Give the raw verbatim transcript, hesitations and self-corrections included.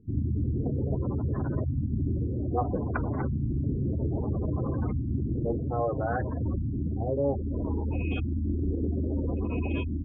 Nothing. Let's power back. Idle.